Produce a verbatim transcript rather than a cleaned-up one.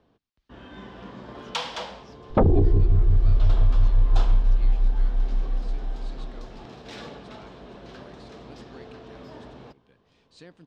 San